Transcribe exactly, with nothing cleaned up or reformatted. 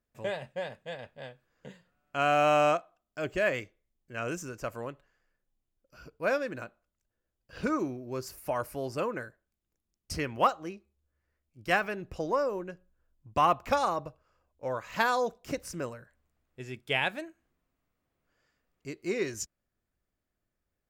uh, okay. Now this is a tougher one. Well, maybe not. Who was Farfel's owner? Tim Watley, Gavin Polone, Bob Cobb, or Hal Kitzmiller? Is it Gavin? It is.